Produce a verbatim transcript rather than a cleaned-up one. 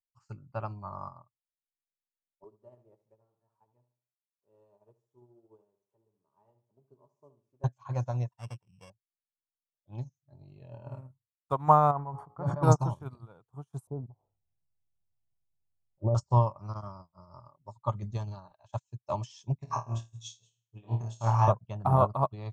أصل ده لمّا قدّام يعني بعيد عن أي حاجة، آآ عرفته وتتكلّم معاه، أنت ممكن أصلًا يفيدك في حاجة تانية في حياتك قدّام، فاهمني؟ يعني إمم. طب ما ما بتفكّرش كده تخُش ال تخُش السِجن؟ والله يا اسطى أنا بافكّر جديًا أشفِّت أو مش ممكن حتى مش ممكن أشتغل ط حاجة بجانب ه العلاج ه الطبيعي.